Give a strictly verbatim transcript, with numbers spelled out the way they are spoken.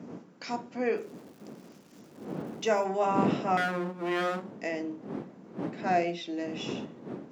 Kapil Jawaharlal and Kailash